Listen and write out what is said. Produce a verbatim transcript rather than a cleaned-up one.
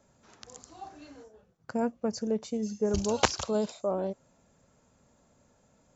как подключить sberbox к wi fi